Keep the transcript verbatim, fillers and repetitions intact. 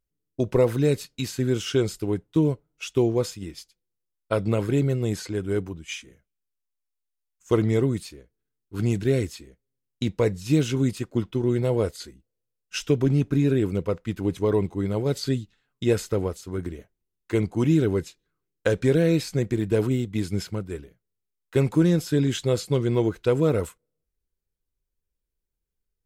управлять и совершенствовать то, что у вас есть, одновременно исследуя будущее. Формируйте, внедряйте и поддерживайте культуру инноваций, чтобы непрерывно подпитывать воронку инноваций и оставаться в игре. Конкурировать, опираясь на передовые бизнес-модели. Конкуренция лишь на основе новых товаров